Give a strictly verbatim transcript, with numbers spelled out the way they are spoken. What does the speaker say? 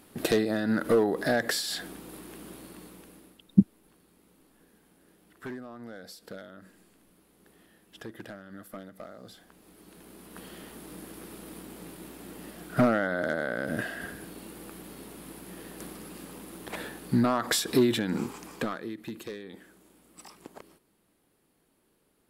K N O X. Pretty long list. Uh, just take your time, you'll find the files. Alright. Nox agent dot A P K.